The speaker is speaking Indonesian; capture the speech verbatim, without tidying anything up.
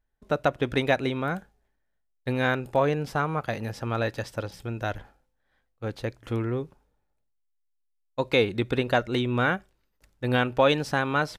tetap di peringkat lima dengan poin sama kayaknya sama Leicester. Sebentar, gue cek dulu. Oke, di peringkat lima dengan poin sama